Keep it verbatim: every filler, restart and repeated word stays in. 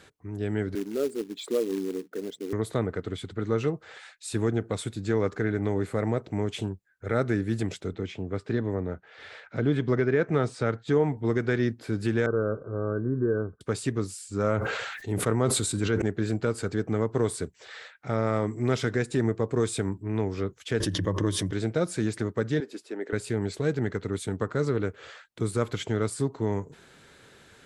Я имею в виду Ильназа, Вячеслава и, конечно же, Руслана, который все это предложил. Сегодня, по сути дела, открыли новый формат. Мы очень рады и видим, что это очень востребовано. А люди благодарят нас. Артем благодарит, Диляра, Лилия. Спасибо за информацию, содержательные презентации, ответ на вопросы. А наших гостей мы попросим, ну, уже в чатике попросим презентации. Если вы поделитесь теми красивыми слайдами, которые вы сегодня показывали, то завтрашнюю рассылку